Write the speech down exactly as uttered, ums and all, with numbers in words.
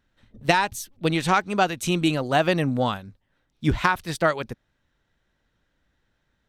That's when you're talking about the team being eleven and one, you have to start with the